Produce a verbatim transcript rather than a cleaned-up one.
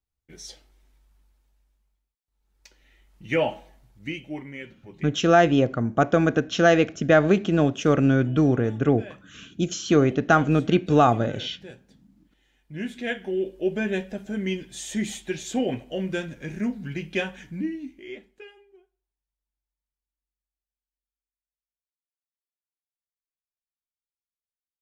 Ну, человеком. Потом этот человек тебя выкинул, черную дуры, друг. И все, и ты там внутри плаваешь. Nu ska jag gå och berätta för min systerson om den roliga nyheten.